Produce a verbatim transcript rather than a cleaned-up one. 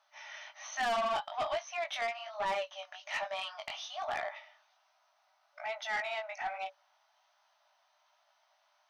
So, what was your journey like in becoming a healer? My journey in becoming a